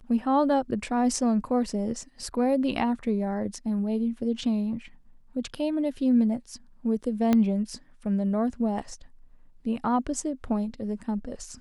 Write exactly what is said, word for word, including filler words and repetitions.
We hauled up the trysail and courses, squared the after yards, and waited for the change, which came in a few minutes, with a vengeance, from the northwest, the opposite point of the compass.